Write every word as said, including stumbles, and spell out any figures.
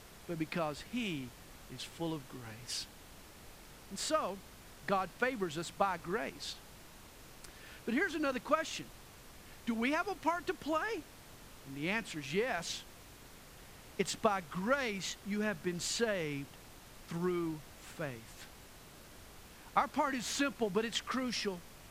but because He is full of grace. And so, God favors us by grace. But here's another question. Do we have a part to play? And the answer is yes. It's by grace you have been saved through faith. Our part is simple, but it's crucial.